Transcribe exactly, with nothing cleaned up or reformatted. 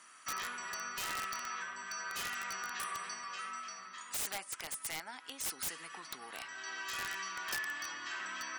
Svetska scena i susedne kulture.